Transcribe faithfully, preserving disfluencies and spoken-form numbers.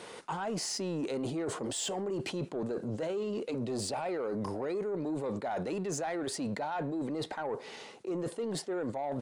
I see and hear from so many people that they desire a greater move of God. They desire to see God move in His power in the things they're involved